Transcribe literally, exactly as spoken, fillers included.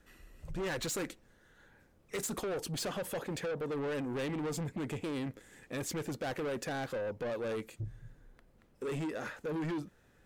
But yeah, just like, it's the Colts. We saw how fucking terrible they were, and Raymond wasn't in the game, and Smith is back at right tackle, but like, he, uh, he was,